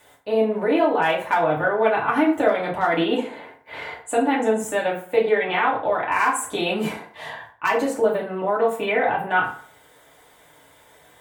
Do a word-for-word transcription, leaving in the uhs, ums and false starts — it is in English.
In real life, however, when I'm throwing a party, sometimes instead of figuring out or asking, I just live in mortal fear of not